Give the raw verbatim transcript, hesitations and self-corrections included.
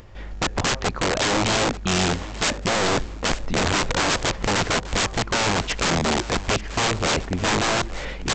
The particle element is that way that you have a particle particle which can be a pixel like this.